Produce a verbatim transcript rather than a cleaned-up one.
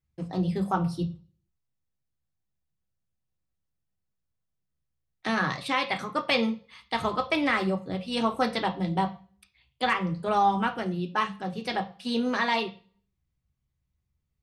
อันนี้คือความคิดอ่าใช่แต่เขาก็เป็นแต่เขาก็เป็นนายกเลยพี่เขาควรจะแบบเหมือนแบบกลั่นกรองมากกว่านี้ป่ะก่อนที่จะแบบพิมพ์อะไร